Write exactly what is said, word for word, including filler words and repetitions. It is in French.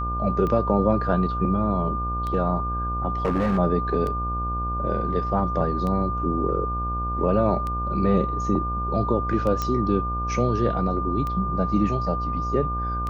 On peut pas convaincre un être humain euh, qui a un problème avec euh, euh, les femmes, par exemple, ou euh, voilà. Mais c'est encore plus facile de changer un algorithme d'intelligence artificielle